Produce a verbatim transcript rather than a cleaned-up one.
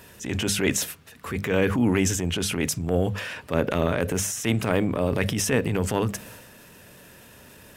interest rates quicker, who raises interest rates more. But uh, at the same time, uh, like you said, you know, volatility